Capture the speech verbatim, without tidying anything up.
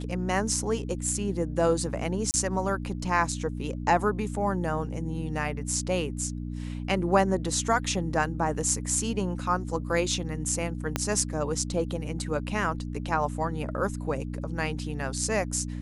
immensely exceeded those of any similar catastrophe ever before known in the United States, and when the destruction done by the succeeding conflagration in San Francisco is taken into account, the California earthquake of nineteen oh six,